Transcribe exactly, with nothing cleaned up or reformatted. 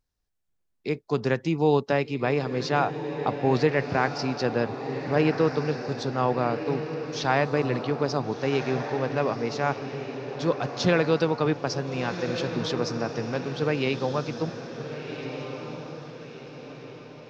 एक कुदरती वो होता है कि भाई हमेशा अपोजिट अट्रैक्ट्स ईच अदर। भाई ये तो तुमने खुद सुना होगा, तो शायद भाई लड़कियों को ऐसा होता ही है कि उनको मतलब हमेशा जो अच्छे लड़के होते हैं वो कभी पसंद नहीं आते, हमेशा दूसरे पसंद आते हैं। मैं तुमसे भाई यही कहूंगा कि तुम